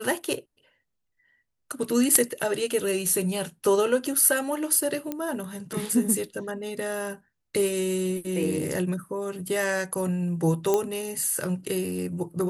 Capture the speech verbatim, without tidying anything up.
verdad es que, como tú dices, habría que rediseñar todo lo que usamos los seres humanos. Entonces, en cierta manera, eh, a Sí, lo mejor ya con botones, aunque, bo-